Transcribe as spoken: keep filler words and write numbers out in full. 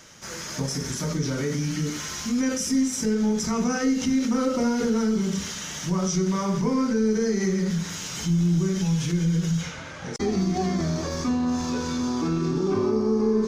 Donc c'est pour ça que j'avais dit que même si c'est mon travail qui me barre la route, moi je m'envolerai pour louer mon Dieu. Oh,